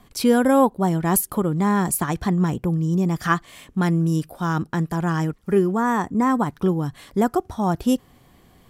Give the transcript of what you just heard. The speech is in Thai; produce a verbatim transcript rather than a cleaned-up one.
เชื้อโรคไวรัสโคโรนาสายพันธุ์ใหม่ตรงนี้เนี่ยนะคะมันมีความอันตรายหรือว่าน่าหวาดกลัวแล้วก็พอที่